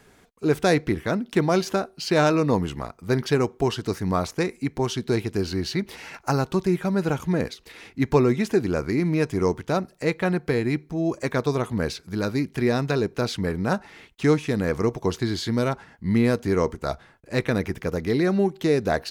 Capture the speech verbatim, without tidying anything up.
Λεφτά υπήρχαν και μάλιστα σε άλλο νόμισμα. Δεν ξέρω πόσοι το θυμάστε ή πόσοι το έχετε ζήσει, αλλά τότε είχαμε δραχμές. Υπολογίστε δηλαδή μία τυρόπιτα έκανε περίπου εκατό δραχμές, δηλαδή τριάντα λεπτά σημερινά και όχι ένα ευρώ που κοστίζει σήμερα μία τυρόπιτα. Έκανα και την καταγγελία μου και εντάξει,